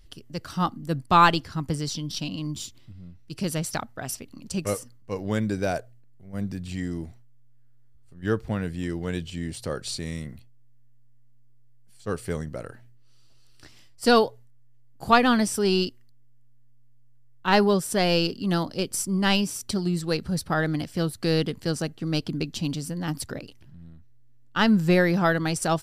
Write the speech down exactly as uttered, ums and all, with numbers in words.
the comp, the body composition change mm-hmm. because I stopped breastfeeding. It takes. But, but when did that? When did you, from your point of view, when did you start seeing, start feeling better? So, quite honestly, I will say, you know, it's nice to lose weight postpartum and it feels good. It feels like you're making big changes and that's great. Mm-hmm. I'm very hard on myself